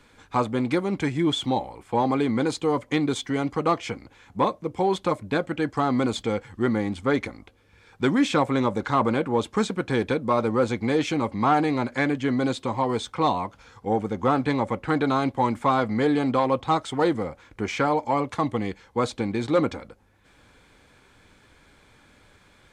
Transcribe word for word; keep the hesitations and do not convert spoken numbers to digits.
has been given to Hugh Small, formerly Minister of Industry and Production, but the post of Deputy Prime Minister remains vacant. The reshuffling of the cabinet was precipitated by the resignation of Mining and Energy Minister Horace Clark over the granting of a twenty-nine point five million dollars tax waiver to Shell Oil Company, West Indies Limited.